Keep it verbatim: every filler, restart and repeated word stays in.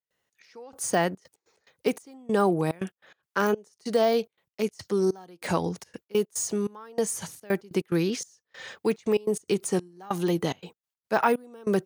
Short said, it's in nowhere, and today it's bloody cold. It's minus thirty degrees, which means it's a lovely day. But I remember